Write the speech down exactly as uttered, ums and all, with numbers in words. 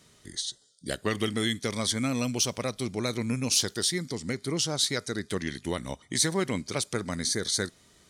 De acuerdo al medio internacional, ambos aparatos volaron unos setecientos metros hacia territorio lituano y se fueron tras permanecer cerca